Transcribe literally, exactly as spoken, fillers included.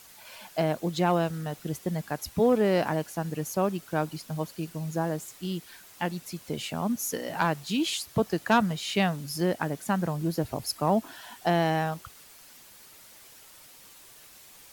udziałem Krystyny Kacpury, Aleksandry Solik, Klaudii Snochowskiej-Gonzalez i Alicji Tysiąc, a dziś spotykamy się z Aleksandrą Józefowską,